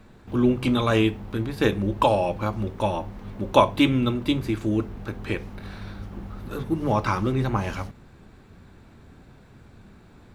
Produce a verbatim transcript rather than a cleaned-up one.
คุณลุงกินอะไรเป็นพิเศษหมูกรอบครับหมูกรอบหมูกรอบจิ้มน้ำจิ้มซีฟู้ดเผ็ดๆคุณหมอถามเรื่องนี้ทำไมครับ